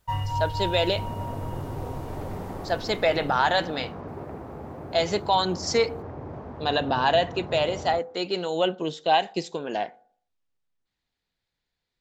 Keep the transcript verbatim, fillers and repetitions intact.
सबसे पहले सबसे पहले भारत में ऐसे कौन से मतलब भारत के पहले साहित्य के नोबेल पुरस्कार किसको मिला है?